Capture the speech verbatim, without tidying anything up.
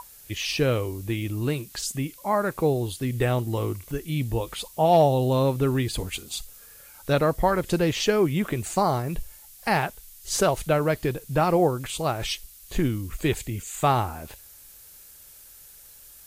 The show, the links, the articles, the downloads, the ebooks, all of the resources that are part of today's show you can find at selfdirected.org slash 255.